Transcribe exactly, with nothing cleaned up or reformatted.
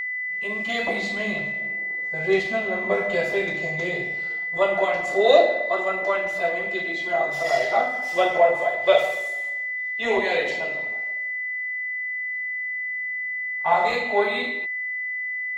इनके बीच में rational number कैसे लिखेंगे? वन पॉइंट फोर और वन पॉइंट सेवन के बीच में आंसर आएगा वन पॉइंट फाइव, बस ये हो गया रेशनल नंबर। आगे कोई